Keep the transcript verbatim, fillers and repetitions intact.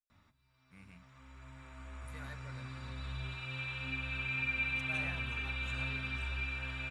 Mhm. وفيها عبرة لل